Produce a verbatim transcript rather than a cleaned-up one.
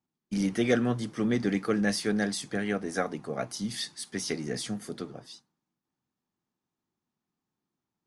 Il est également diplômé de l'École nationale supérieure des arts décoratifs, spécialisation photographie.